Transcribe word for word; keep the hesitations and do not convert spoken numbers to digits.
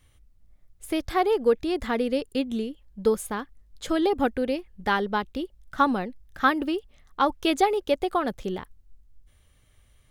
ସେଠାରେ ଗୋଟିଏ ଧାଡ଼ିରେ ଇଡଲି, ଦୋସା, ଛୋଲେ ଭଟୁରେ, ଦାଲ୍ ବାଟି, ଖମଣ୍, ଖାଣ୍ଡୱି ଆଉ କେଜାଣି କେତେ କ'ଣ ଥିଲା ।